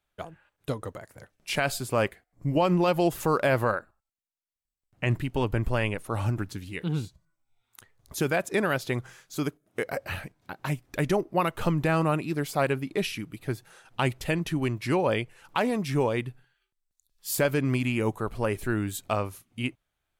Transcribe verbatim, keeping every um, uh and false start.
John, don't go back there. Chess is like one level forever. And people have been playing it for hundreds of years. Mm-hmm. So that's interesting. So the I, I, I don't want to come down on either side of the issue because I tend to enjoy, I enjoyed seven mediocre playthroughs of